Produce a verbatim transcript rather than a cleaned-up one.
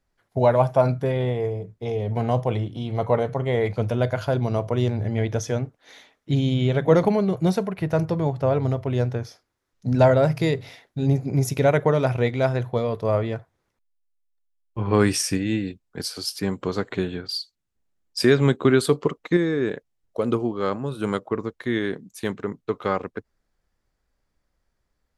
jugar bastante eh, Monopoly y me acordé porque encontré la caja del Monopoly en, en mi habitación y recuerdo como no, no sé por qué tanto me gustaba el Monopoly antes. La verdad es que ni, ni siquiera recuerdo las reglas del juego todavía. Uy, sí, esos tiempos aquellos. Sí, es muy curioso porque cuando jugábamos, yo me acuerdo que siempre me tocaba repetir